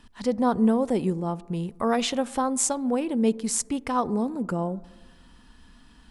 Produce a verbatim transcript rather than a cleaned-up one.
I did not know that you loved me, or I should have found some way to make you speak out long ago.